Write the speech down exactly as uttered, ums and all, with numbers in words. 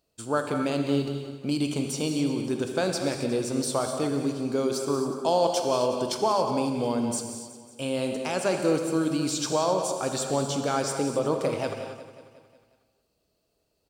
recommended me to continue the defense mechanism, so I figured we can go through all twelve, the twelve main ones. And as I go through these twelves, I just want you guys to think about, okay, have